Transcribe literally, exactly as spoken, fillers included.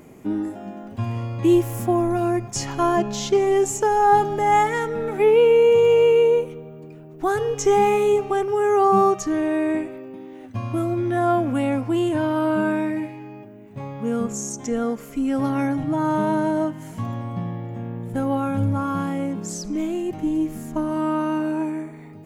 Before our touch is a memory, one day when we're older, we'll know where we are. We'll still feel our love, though our lives may be far.